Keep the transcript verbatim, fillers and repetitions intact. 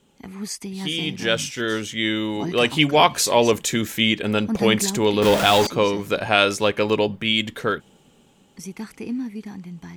He gestures you, like he walks all of two feet and then points to a little alcove that has like a little bead curtain.